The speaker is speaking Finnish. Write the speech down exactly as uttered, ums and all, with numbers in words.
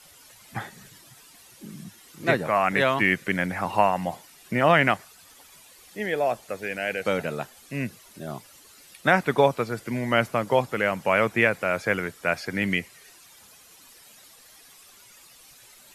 Kaanit-tyyppinen haamo. Niin aina nimilaatta siinä edessä. Pöydällä. Mm. Joo. Lähtökohtaisesti mun mielestä on kohteliaampaa jo tietää ja selvittää se nimi